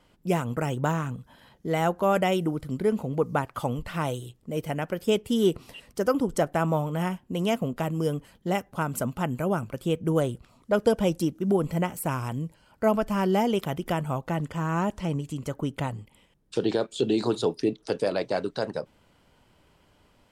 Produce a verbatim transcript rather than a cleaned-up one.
อย่างไรบ้างแล้วก็ได้ดูถึงเรื่องของบทบาทของไทยในฐานะประเทศที่จะต้องถูกจับตามองนะในแง่ของการเมืองและความสัมพันธ์ระหว่างประเทศด้วยดร.ไพจิตร วิบูลย์ธนสารรองประธานและเลขาธิการหอการค้าไทยในจีนจะคุยกันสวัสดีครับสวัสดีคุณสมฟิตแฟนๆรายการทุกท่านครับ